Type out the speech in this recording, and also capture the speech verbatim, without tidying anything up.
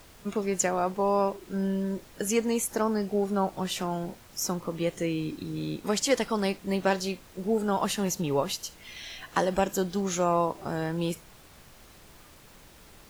bym powiedziała, bo mm, z jednej strony główną osią są kobiety i, i właściwie taką naj, najbardziej główną osią jest miłość, ale bardzo dużo e, miejsc